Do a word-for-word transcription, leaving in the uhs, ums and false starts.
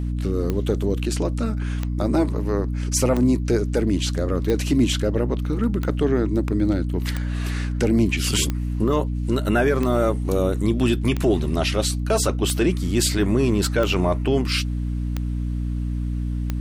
вот эта вот кислота, она сравнит термическая обработка. Это химическая обработка рыбы, которая напоминает вот термическую. Ну, наверное, не будет неполным наш рассказ о Коста-Рике, если мы не скажем о том, что